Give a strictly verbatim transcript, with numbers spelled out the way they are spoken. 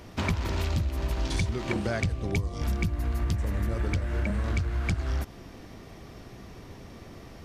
Just looking back at the world from another level.